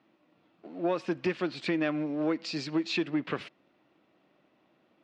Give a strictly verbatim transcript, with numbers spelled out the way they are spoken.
what's the difference between them? Which is which should we prefer?